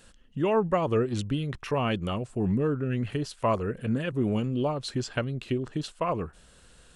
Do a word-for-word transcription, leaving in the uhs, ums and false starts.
Your brother is being tried now for murdering his father, and everyone loves his having killed his father.